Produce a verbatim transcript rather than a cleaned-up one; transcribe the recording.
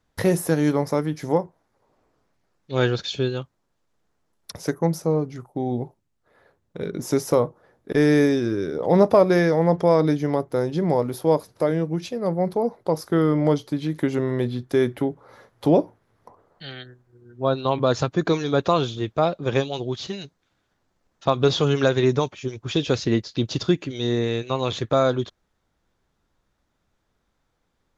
très sérieux dans sa vie, tu vois. Ouais, je vois ce que tu veux dire. C'est comme ça, du coup, euh, c'est ça. Et euh, on a parlé, on a parlé du matin. Dis-moi, le soir, t'as une routine avant toi? Parce que moi, je t'ai dit que je méditais et tout. Toi? Hum, Ouais, non, bah, c'est un peu comme le matin, j'ai pas vraiment de routine. Enfin, bien sûr, je vais me laver les dents, puis je vais me coucher, tu vois, c'est les, les petits trucs, mais non, non, je sais pas le truc.